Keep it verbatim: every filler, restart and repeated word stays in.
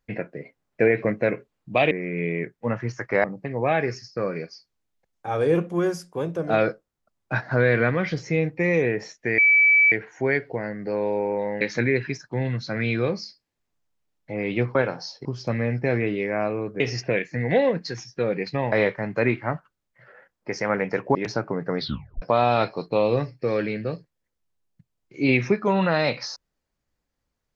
Siéntate, te voy a contar varias, eh, una fiesta que hago. Tengo varias historias. A ver, pues, cuéntame. A, a ver, la más reciente, este, fue cuando eh, salí de fiesta con unos amigos. Eh, yo fueras, justamente había llegado de esas historias. Tengo muchas historias, ¿no? Hay acá en Tarija, que se llama la Intercuadra. Yo estaba con mi camisa Paco, todo, todo lindo. Y fui con una ex.